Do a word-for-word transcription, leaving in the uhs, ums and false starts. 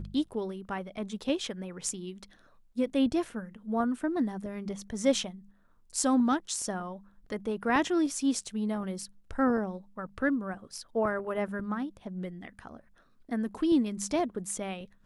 shaped equally by the education they received, yet they differed one from another in disposition, so much so that they gradually ceased to be known as pearl or primrose or whatever might have been their color, and the queen instead would say,